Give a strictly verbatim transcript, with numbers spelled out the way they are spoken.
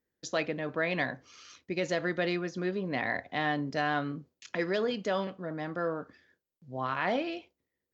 just like a no-brainer because everybody was moving there. And um, I really don't remember why,